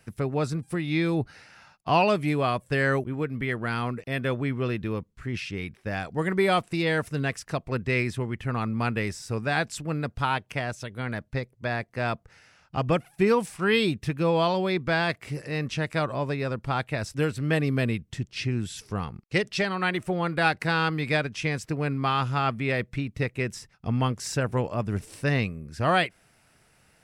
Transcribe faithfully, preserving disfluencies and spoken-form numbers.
If it wasn't for you, all of you out there, we wouldn't be around, and uh, we really do appreciate that. We're going to be off the air for the next couple of days. We'll return on Mondays, so that's when the podcasts are going to pick back up. Uh, but feel free to go all the way back and check out all the other podcasts. There's many, many to choose from. Hit channel nine four one dot com. You got a chance to win Maha V I P tickets, amongst several other things. All right.